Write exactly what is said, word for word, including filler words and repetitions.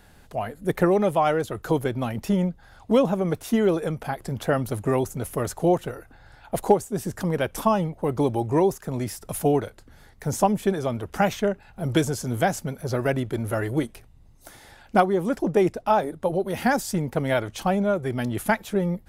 point, the coronavirus, or COVID nineteen, will have a material impact in terms of growth in the first quarter. Of course, this is coming at a time where global growth can least afford it. Consumption is under pressure and business investment has already been very weak. Now, we have little data out, but what we have seen coming out of China, the manufacturing